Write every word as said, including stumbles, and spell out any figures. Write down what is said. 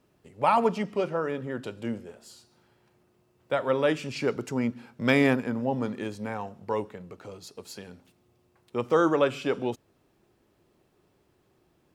Why would you put her in here to do this? That relationship between man and woman is now broken because of sin. The third relationship we'll